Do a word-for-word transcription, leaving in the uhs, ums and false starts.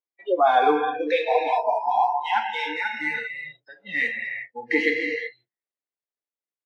cho bà luôn, cái cây bỏ bỏ bỏ bỏ nháp nghe nháp nghe tỉnh nghe ok.